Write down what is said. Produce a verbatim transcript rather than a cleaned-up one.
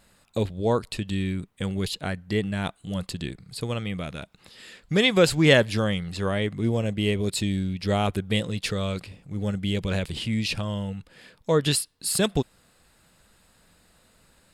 of work to do in which I did not want to do. So what I mean by that, many of us, we have dreams, right? We want to be able to drive the Bentley truck. We want to be able to have a huge home, or just simple